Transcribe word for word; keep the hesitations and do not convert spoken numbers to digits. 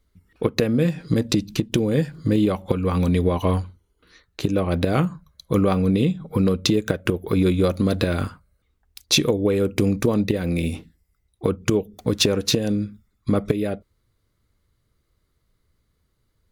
Oteme me tic ki tunge me yoko lwango-ni woko. Ki loka olwango-ni onongo tye ka tuk oyoyot mada. Ci oweyo tung twon dyang-ngi otuk ocito cen ma pe yat